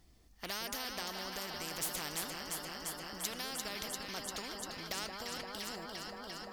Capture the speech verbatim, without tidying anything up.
ರಾಧಾ ದಾಮೋದರ್ ದೇವಸ್ಥಾನ, ಜುನಾಗಢ್ ಮತ್ತು ಡಾಕೋರ್ ಇವು